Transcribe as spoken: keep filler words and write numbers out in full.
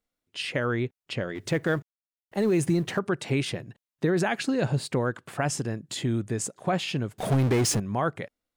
cherry, cherry ticker. Anyways, the interpretation. There is actually a historic precedent to this question of Coinbase and market.